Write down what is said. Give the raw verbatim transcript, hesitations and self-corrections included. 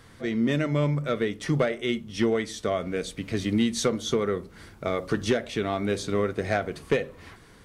A minimum of a two by eight joist on this because you need some sort of uh, projection on this in order to have it fit.